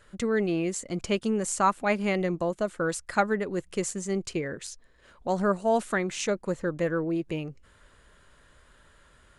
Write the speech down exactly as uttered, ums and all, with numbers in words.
to her knees, and taking the soft white hand in both of hers, covered it with kisses and tears, while her whole frame shook with her bitter weeping.